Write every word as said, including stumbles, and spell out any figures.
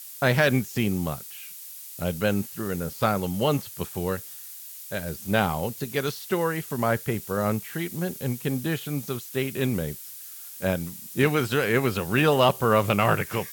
I hadn't seen much. I'd been through an asylum once before, as now, to get a story for my paper on treatment and conditions of state inmates. And it was it was a real upper of an article.